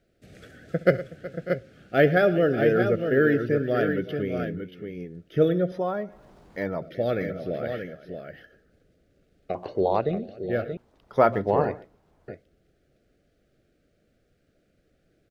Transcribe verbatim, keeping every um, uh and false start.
I have learned I there's have a very there's thin, a line, very between thin line between killing a fly and applauding and a fly. Applauding a fly. Applauding? Yeah. Clapping. Why?